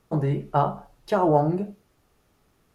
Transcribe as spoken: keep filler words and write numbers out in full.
à Karawang.